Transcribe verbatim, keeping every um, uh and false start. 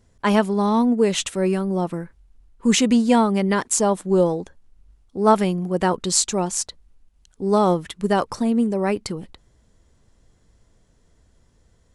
I have long wished for a young lover, who should be young and not self-willed, loving without distrust, loved without claiming the right to it.